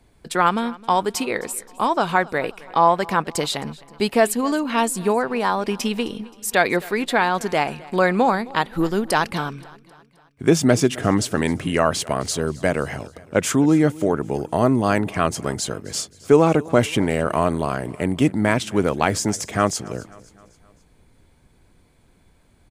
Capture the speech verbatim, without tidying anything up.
The drama, all the tears, all the heartbreak, all the competition. Because Hulu has your reality T V. Start your free trial today. Learn more at hulu dot com. This message comes from N P R sponsor BetterHelp, a truly affordable online counseling service. Fill out a questionnaire online and get matched with a licensed counselor.